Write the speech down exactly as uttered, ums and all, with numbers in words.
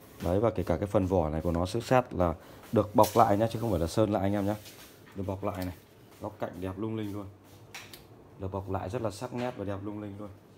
Đấy, và kể cả cái phần vỏ này của nó xước xét là được bọc lại nhá, chứ không phải là sơn lại anh em nhé. Được bọc lại này, góc cạnh đẹp lung linh luôn. Được bọc lại rất là sắc nét và đẹp lung linh luôn.